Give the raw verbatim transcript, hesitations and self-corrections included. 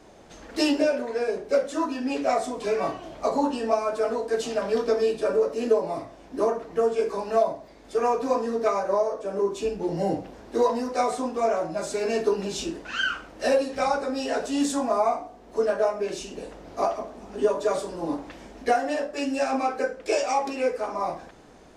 ตีเนื้อดูเลยแต่ชุดที่มีตาสุดเทมาอากูดีมาจะรู้กระชินมิวตมีจะรู้ตีนโดมาโดโดเจคงนอจะรู้ตัวมิวตาเราจะรู้ชินบุ้งหูตัวมิวตาสุ่มตัวเรานักเสนตรงนี้สิเอริตาตมีอาชีสุ่มอ่ะคุณดันเบสิเดอ่ะยกจะสุ่มลงมาแต่เนี่ยปัญญามาตะเกียบไปเลยขามา